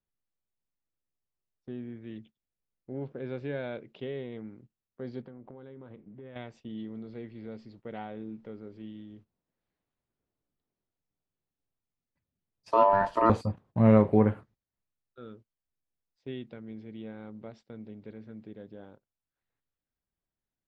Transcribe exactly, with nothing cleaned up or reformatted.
Sí, sí, sí. Uf, esa ciudad que, mm, pues yo tengo como la imagen de así, unos edificios así súper altos, así. Sí, monstruoso, una locura. Ah, sí, también sería bastante interesante ir allá.